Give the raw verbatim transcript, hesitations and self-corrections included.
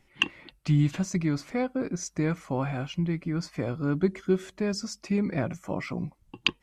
Die feste Geosphäre ist der vorherrschende Geosphäre-Begriff der System-Erde-Forschung.